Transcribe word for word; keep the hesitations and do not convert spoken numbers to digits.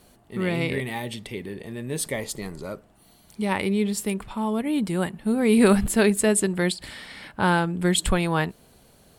and right. angry and agitated. And then this guy stands up. Yeah, and you just think, Paul, what are you doing? Who are you? And so he says in verse um, verse twenty-one,